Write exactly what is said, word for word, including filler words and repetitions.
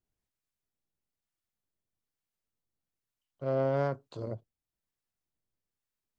Ah, tá.